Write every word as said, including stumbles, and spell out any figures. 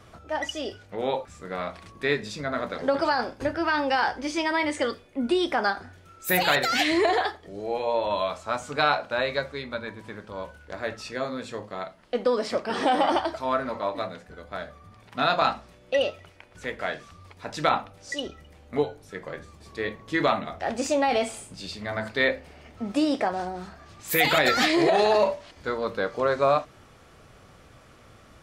が C。 お、さすが。で自信がなかったらろくばん。ろくばんが自信がないんですけど D かな。正解です。おお、さすが。大学院まで出てるとやはり違うのでしょうか。え、どうでしょうか。変わるのかわかんないですけど、はい。ななばん A。 正解です。はちばん C。 お、正解です。そしてきゅうばんが自信ないです。自信がなくて D かな。正解です。おお、ということでこれが